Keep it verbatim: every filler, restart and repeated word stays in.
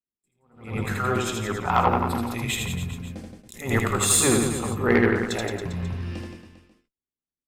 Be encouraged in your battle with temptation, in your pursuit of greater integrity.